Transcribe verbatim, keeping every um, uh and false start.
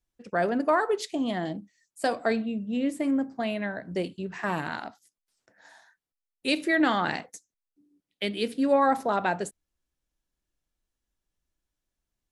throw in the garbage can. So are you using the planner that you have? If you're not, and if you are a fly by the